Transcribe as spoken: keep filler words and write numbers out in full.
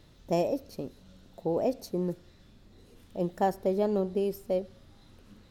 Teche, coche. En castellano dice